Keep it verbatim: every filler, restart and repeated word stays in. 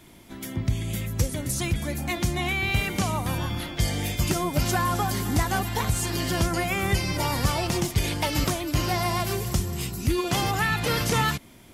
isn't secret anymore. You're a driver, not a passenger in life. And when you're ready, you won't have to try.